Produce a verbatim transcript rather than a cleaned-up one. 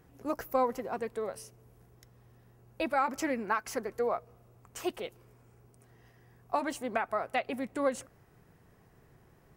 Look forward to the other doors. If an opportunity knocks on the door, take it. Always remember that if your door is